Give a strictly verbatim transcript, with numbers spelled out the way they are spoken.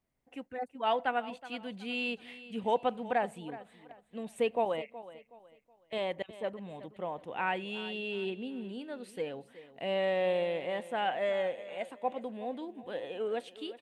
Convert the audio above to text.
que o pessoal tava vestido de, de roupa do Brasil. Não sei qual é. É, deve ser a do mundo, pronto. Aí, menina do céu, é, essa, é, essa Copa do Mundo, é, eu acho que